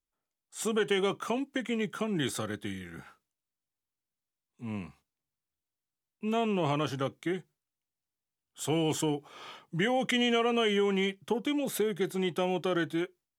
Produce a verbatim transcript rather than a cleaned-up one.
すべてが完璧に管理されている。うん。何の話だっけ？そうそう。病気にならないようにとても清潔に保たれて、